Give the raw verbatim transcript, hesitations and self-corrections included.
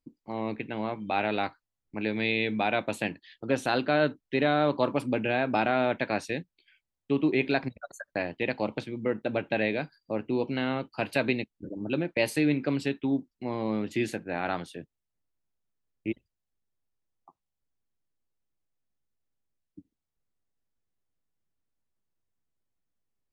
अ, कितना हुआ, बारह लाख। मतलब मैं बारह परसेंट, अगर साल का तेरा कॉर्पस बढ़ रहा है बारह टका से, तो तू एक लाख निकाल सकता है, तेरा कॉर्पस भी बढ़ता बढ़ता रहेगा और तू अपना खर्चा भी निकाल, मतलब मैं पैसिव इनकम से तू अ, जी सकता है आराम से। ये-